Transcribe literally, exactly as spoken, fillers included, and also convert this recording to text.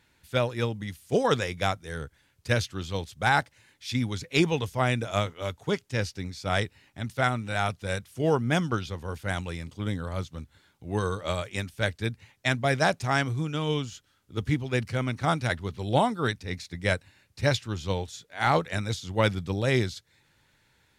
fell ill before they got their test results back. She was able to find a, a quick testing site and found out that four members of her family, including her husband, were uh, infected. And by that time, who knows the people they'd come in contact with. The longer it takes to get test results out, and this is why the delay is